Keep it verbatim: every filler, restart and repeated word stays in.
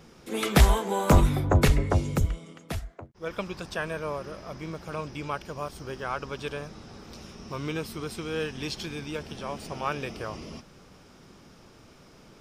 Welcome to the channel. और अभी मैं खड़ा हूँ डी मार्ट के बाहर। सुबह के आठ बज रहे हैं। मम्मी ने सुबह सुबह लिस्ट दे दिया कि जाओ सामान लेके आओ।